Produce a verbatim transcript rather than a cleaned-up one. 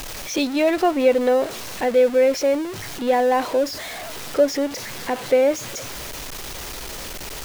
Siguió el gobierno a Debrecen y a Lajos, Kossuth, a Pest